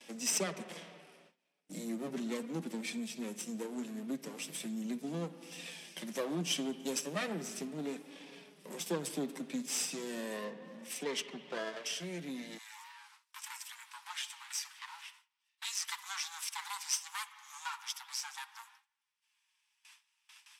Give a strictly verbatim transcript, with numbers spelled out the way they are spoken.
десяток. И выбрали одну, потому что начинаете недовольны быть, потому что все не легло. Когда лучше вот не останавливаться, тем более, что вам стоит купить э, флешку пошире, потратить время побольше, чтобы это все хорошо. Видите, как нужно фотографии снимать, надо, чтобы снять одну.